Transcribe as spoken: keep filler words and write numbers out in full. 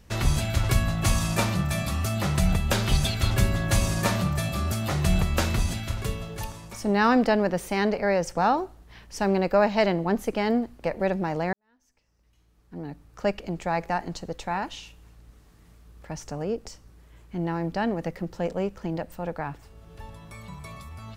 So now I'm done with the sand area as well. So I'm going to go ahead and once again get rid of my layer mask. I'm going to click and drag that into the trash. Press delete. And now I'm done with a completely cleaned up photograph.